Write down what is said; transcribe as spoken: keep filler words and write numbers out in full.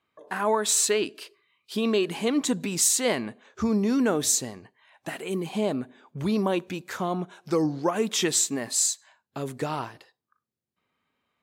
our sake. He made him to be sin who knew no sin, that in him we might become the righteousness of God.